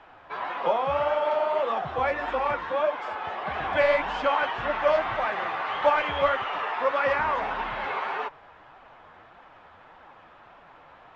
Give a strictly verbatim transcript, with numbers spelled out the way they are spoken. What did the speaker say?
Oh, the fight is on, folks. Big shots from both fighters. Body work from Ayala.